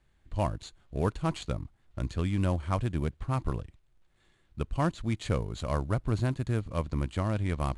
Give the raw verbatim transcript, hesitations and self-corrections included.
parts or touch them until you know how to do it properly. The parts we chose are representative of the majority of operations.